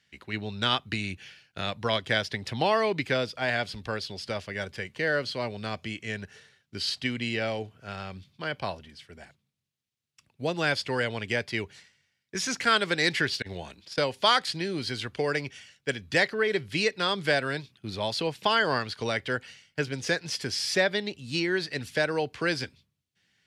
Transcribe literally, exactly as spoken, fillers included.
We will not be uh, broadcasting tomorrow because I have some personal stuff I got to take care of, so I will not be in the studio. Um, my apologies for that. One last story I want to get to. This is kind of an interesting one. So Fox News is reporting that a decorated Vietnam veteran, who's also a firearms collector, has been sentenced to seven years in federal prison.